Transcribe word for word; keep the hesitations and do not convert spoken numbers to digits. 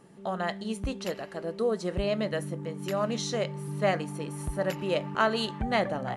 Ona ističe da kada dođe vreme da se penzioniše, seli se iz Srbije, ali ne daleko.